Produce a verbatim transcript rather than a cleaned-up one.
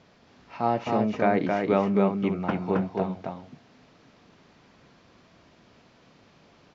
Ha Cheong Gai is well known in my hometown.